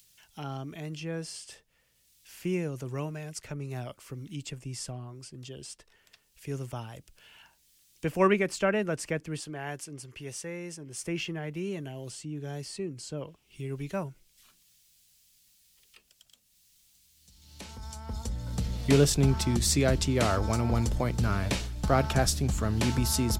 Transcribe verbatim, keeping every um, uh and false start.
um, and just feel the romance coming out from each of these songs and just feel the vibe. Before we get started, let's get through some ads and some P S As and the station I D, and I will see you guys soon. So here we go. You're listening to C I T R one oh one point nine, broadcasting from U B C's